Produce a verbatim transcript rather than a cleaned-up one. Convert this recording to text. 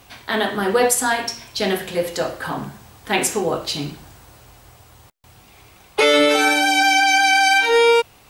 and at my website jennifer cliff dot com. Thanks for watching.